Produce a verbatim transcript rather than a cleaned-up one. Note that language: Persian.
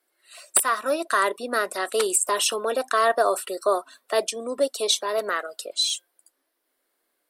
صحرای غربی منطقه‌ای است در شمال غرب آفریقا و جنوب کشور مراکش.